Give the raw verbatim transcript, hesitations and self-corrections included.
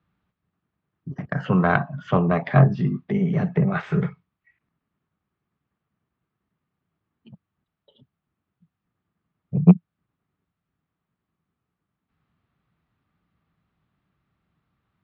なんかそんなそんな感じでやってます。うん。